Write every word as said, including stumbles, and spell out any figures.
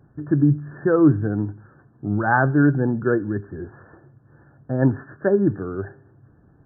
to be chosen rather than great riches, and favor